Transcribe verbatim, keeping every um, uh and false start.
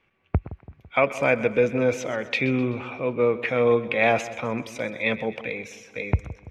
Outside the business are two Hogoco gas pumps and ample space.